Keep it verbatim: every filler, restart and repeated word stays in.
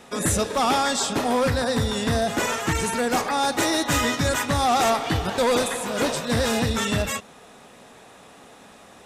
ستاش مولية جزر العديد القطاع مدوس رجلي